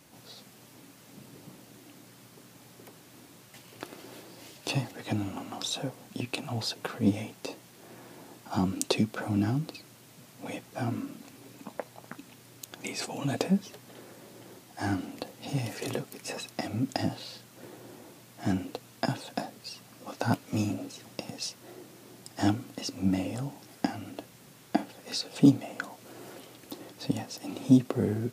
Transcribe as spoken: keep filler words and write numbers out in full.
Okay, we're gonna also, you can also create um, two pronouns with um, these four letters, and here if you look it says M S and F S. What that means is M is male and F is female. So yes, in Hebrew